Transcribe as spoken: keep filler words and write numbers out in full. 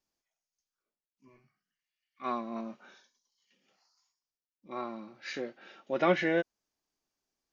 啊啊啊！是我当时。